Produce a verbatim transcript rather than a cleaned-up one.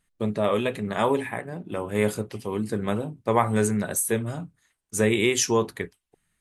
كنت هقول لك ان اول حاجه لو هي خطه طويله المدى طبعا لازم نقسمها زي ايه شواط كده.